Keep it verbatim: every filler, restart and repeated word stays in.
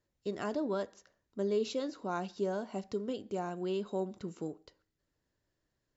In other words, Malaysians who are here have to make their way home to vote.